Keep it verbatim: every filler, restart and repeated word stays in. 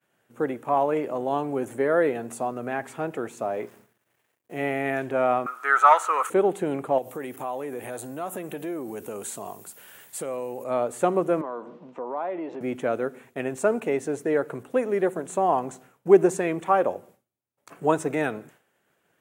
Pretty Polly, along with variants on the Max Hunter site. And um, there's also a fiddle tune called Pretty Polly that has nothing to do with those songs. So uh, some of them are varieties of each other, and in some cases they are completely different songs with the same title. Once again,